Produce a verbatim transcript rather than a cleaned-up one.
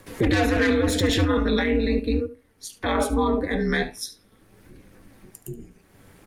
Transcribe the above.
It has a railway station on the line linking Strasbourg and Metz.